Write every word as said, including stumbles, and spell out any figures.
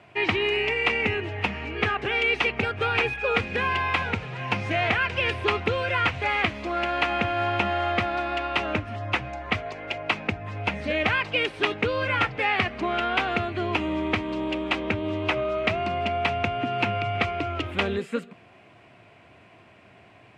Na playlist que eu tô escutando, será que isso dura até quando? Será que isso dura até quando? Felizes